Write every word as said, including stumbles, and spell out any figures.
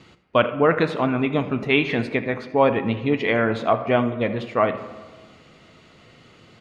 But workers on illegal plantations get exploited and huge areas of jungle get destroyed.